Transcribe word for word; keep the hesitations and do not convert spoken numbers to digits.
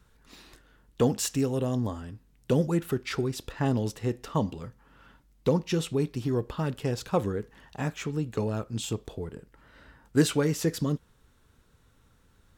Don't steal it online. Don't wait for choice panels to hit Tumblr. Don't just wait to hear a podcast cover it. Actually go out and support it. This way, six months